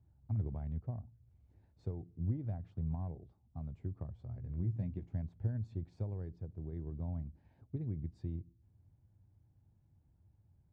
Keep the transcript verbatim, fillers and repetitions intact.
I'm going to go buy a new car. So we've actually modeled on the TrueCar side, and we think if transparency accelerates at the way we're going, we think we could see